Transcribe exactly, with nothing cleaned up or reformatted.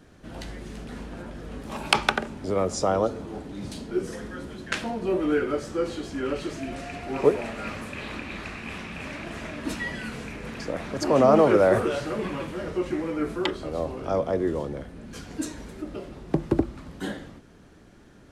Is it on silent? This phone's over there. That's that's just you. That's just the phone now. So, what's going on over there? I thought you went in there first. I know. I, I do go in there.